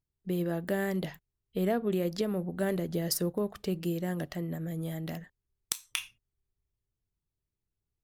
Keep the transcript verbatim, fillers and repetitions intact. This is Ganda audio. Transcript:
be Baganda era buli ajja mu Buganda gy'asooka okutegeera nga tannamanya ndala.